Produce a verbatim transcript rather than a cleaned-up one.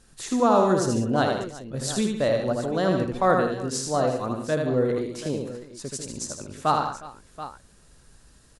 Two hours in the night, my sweet babe like a lamb departed this life on February eighteenth, sixteen seventy-five.